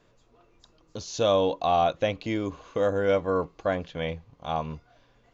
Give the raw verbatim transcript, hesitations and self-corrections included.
So, uh, thank you for whoever pranked me. Um,